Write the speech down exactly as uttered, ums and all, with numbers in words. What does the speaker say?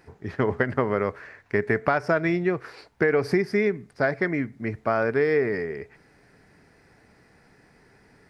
Y yo, bueno, pero ¿qué te pasa, niño? Pero sí, sí, sabes que mi- mis padres